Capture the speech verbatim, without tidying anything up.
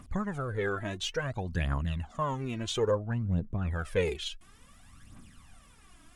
Part of her hair had straggled down and hung in a sort of ringlet by her face.